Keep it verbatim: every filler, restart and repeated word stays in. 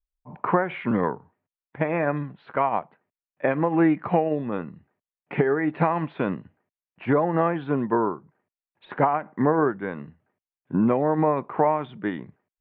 Kreshner, Pam Scott, Emily Coleman, Carrie Thompson, Joan Eisenberg, Scott Murden, Norma Crosby,